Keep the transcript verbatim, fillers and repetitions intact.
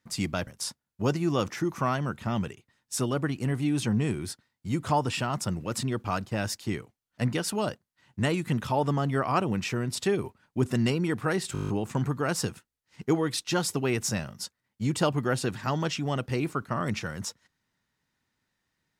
To you by Prince. Whether you love true crime or comedy, celebrity interviews or news, you call the shots on what's in your podcast queue. And guess what? Now you can call them on your auto insurance too with the Name Your Price tool from Progressive. It works just the way it sounds. You tell Progressive how much you want to pay for car insurance,